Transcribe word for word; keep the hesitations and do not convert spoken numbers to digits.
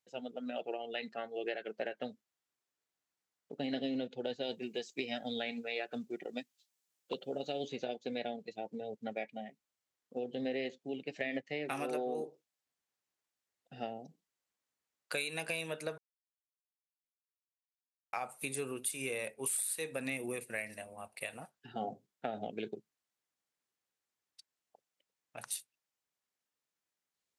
ऐसा मतलब मैं थोड़ा ऑनलाइन काम वगैरह करता रहता हूँ। तो कहीं न कहीं उन्हें थोड़ा-सा दिलचस्पी है ऑनलाइन में या कंप्यूटर में, तो थोड़ा-सा उस हिसाब से मेरा उनके साथ में उठना-बैठना है। और जो मेरे स्कूल के फ्रेंड थे हाँ, वो मतलब वो हाँ, कहीं न कहीं मतलब आपकी जो रुचि है, उससे बने हुए फ्रेंड हैं वो आपके, है ना? हाँ, हाँ, हाँ, बिल्कुल। अच्छा।